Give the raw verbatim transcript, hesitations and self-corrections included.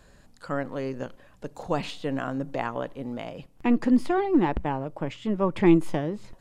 Currently, the, the question on the ballot in May. And concerning that ballot question, Votrain says,